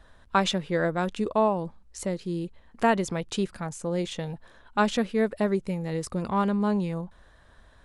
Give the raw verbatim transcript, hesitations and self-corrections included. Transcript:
"I shall hear about you all," said he. "That is my chief consolation. I shall hear of everything that is going on among you."